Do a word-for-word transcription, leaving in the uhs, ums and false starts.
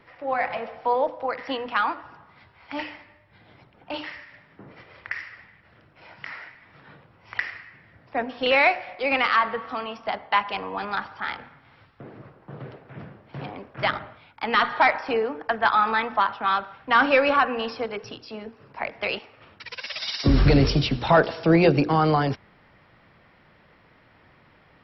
for a full fourteen counts. Six, eight. From here, you're going to add the pony step back in one last time. And down. And that's part two of the online flash mob. Now here we have Misha to teach you part three. I'm going to teach you part three of the online